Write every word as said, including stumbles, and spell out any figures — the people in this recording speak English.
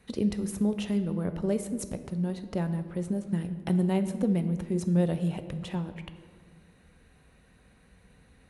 into a small chamber where a police inspector noted down our prisoner's name and the names of the men with whose murder he had been charged.